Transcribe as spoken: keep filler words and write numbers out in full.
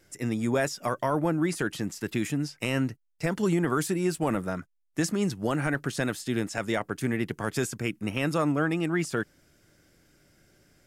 in the U S are R one research institutions, and Temple University is one of them. This means one hundred percent of students have the opportunity to participate in hands-on learning and research